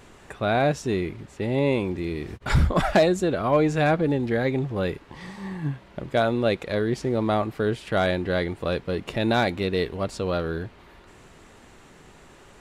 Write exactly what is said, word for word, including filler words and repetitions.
Classic. Dang, dude. Why does it always happen in Dragonflight? I've gotten like every single mountain first try in Dragonflight, but cannot get it whatsoever.